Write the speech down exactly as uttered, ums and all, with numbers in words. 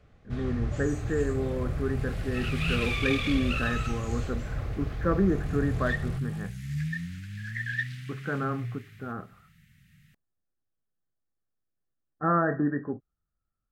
नहीं नहीं फ्लाइट से वो चोरी करके कुछ वो फ्लाइट ही गायब हुआ वो सब, उसका भी एक स्टोरी पार्ट उसमें है। उसका नाम कुछ था, हाँ डी बी कुक।